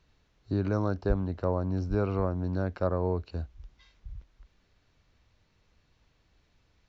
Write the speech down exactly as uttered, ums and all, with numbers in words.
елена темникова не сдерживай меня караоке